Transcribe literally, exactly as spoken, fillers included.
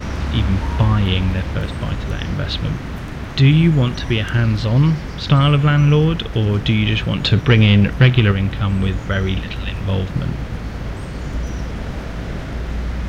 even buying their first buy-to-let investment. Do you want to be a hands-on style of landlord, or do you just want to bring in regular income with very little involvement?